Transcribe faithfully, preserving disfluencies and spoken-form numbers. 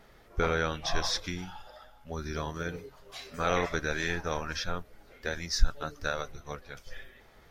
برایان چسکی، مدیر عامل، مرا به دلیل دانشم در این صنعت دعوت به کار کرد.